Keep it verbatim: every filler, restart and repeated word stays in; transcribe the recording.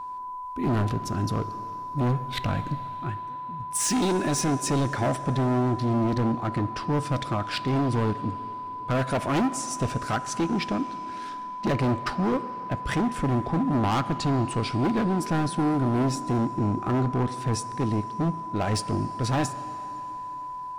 beinhaltet sein soll. Wir steigen ein. Zehn essentielle Kaufbedingungen, die in jedem Agenturvertrag stehen sollten. Paragraph eins ist der Vertragsgegenstand. Die Agentur erbringt für den Kunden Marketing- und Social-Media-Dienstleistungen gemäß den im Angebot festgelegten Leistungen. Das heißt,